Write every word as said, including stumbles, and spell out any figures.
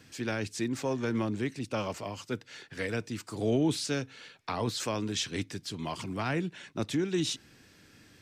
vielleicht sinnvoll, wenn man wirklich darauf achtet, relativ große, ausfallende Schritte zu machen. Weil natürlich